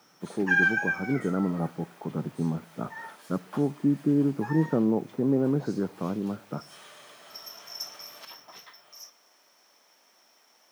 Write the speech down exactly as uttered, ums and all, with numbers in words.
講義で僕は初めて生のラップを聞くことができました。ラップを聞いているとフリーさんの懸命なメッセージが伝わりました。